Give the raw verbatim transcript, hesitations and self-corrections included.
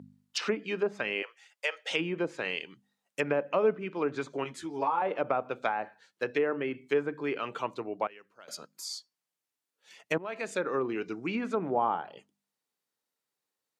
treat you the same and pay you the same, and that other people are just going to lie about the fact that they are made physically uncomfortable by your presence. And like I said earlier, the reason why